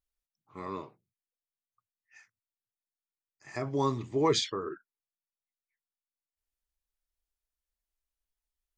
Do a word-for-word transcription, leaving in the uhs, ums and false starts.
I don't know. Have one's voice heard.